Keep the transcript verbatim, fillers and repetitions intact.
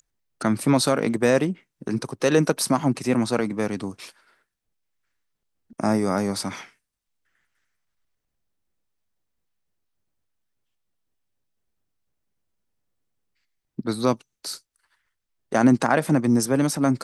كان في مسار اجباري. انت كنت قايل لي انت بتسمعهم كتير، مسار اجباري دول. ايوه ايوه صح. بالظبط. يعني انت عارف، انا بالنسبه لي مثلا